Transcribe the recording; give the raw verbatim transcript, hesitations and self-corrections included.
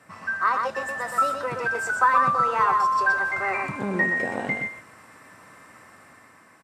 I guess the secret is finally out, Jennifer. Oh my god.